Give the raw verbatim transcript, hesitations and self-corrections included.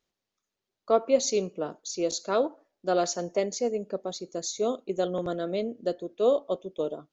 Còpia simple, si escau, de la sentència d'incapacitació i del nomenament de tutor o tutora.